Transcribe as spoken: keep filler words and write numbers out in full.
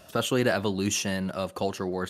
especially the evolution of culture wars